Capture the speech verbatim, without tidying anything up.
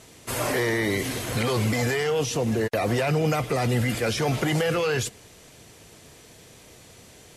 eh, los videos donde habían una planificación primero de